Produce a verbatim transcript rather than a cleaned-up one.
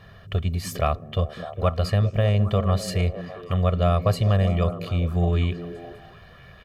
di distratto, guarda sempre intorno a sé, non guarda quasi mai negli occhi voi.